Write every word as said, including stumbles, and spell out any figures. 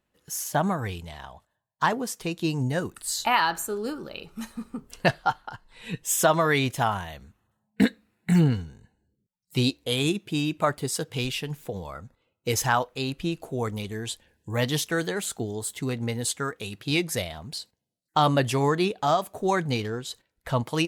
summary now. I was taking notes. Absolutely. Summary time. The A P participation form is how A P coordinators register their schools to administer A P exams. A majority of coordinators complete